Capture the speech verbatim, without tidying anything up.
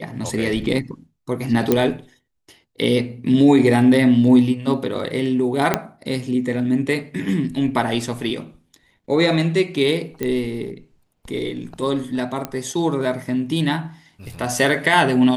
ya no sería ok. dique porque es natural. Eh, muy grande, muy lindo, pero el lugar es literalmente un paraíso frío. Obviamente que, te- que el- toda la parte sur de Argentina está Ujú. cerca de una